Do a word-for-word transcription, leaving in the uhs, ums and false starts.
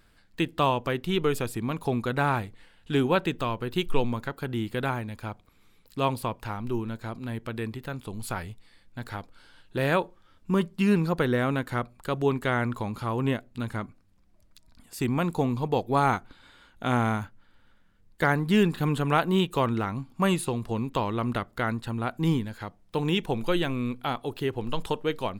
ติดต่อไปที่บริษัทสินมั่นคงก็ได้หรือว่าติดต่อไปที่กรมบังคับคดีก็ได้นะครับลองสอบถามดูนะครับในประเด็นที่ท่านสงสัยนะครับแล้วเมื่อยื่นเข้าไปแล้วนะครับกระบวนการของเขาเนี่ยนะครับสินมั่นคงเขาบอกว่าอ่าการยื่นคำชำระหนี้ก่อนหลังไม่ส่งผลต่อลำดับการชำระหนี้นะครับตรงนี้ผมก็ยังอ่าโอเคผมต้องทดไว้ก่อน